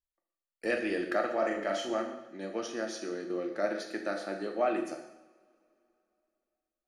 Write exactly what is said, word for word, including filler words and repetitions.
Herri elkargoaren kasuan, negoziazio edo elkarrizketa zailagoa litza.